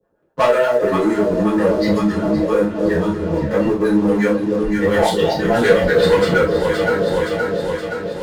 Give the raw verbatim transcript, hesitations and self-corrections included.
para el mundo